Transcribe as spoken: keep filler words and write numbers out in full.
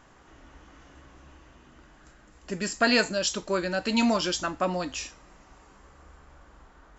ты бесполезная штуковина ты не можешь нам помочь